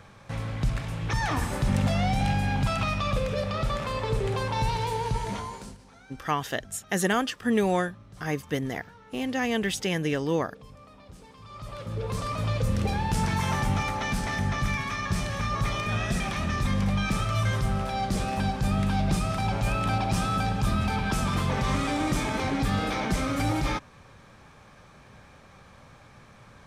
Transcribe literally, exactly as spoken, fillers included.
Profits. As an entrepreneur, I've been there, and I understand the allure.